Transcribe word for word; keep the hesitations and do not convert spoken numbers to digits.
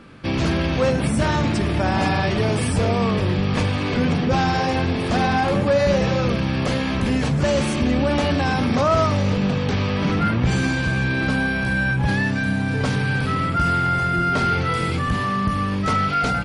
will sanctify your soul. Goodbye and farewell. Please bless me when I'm home.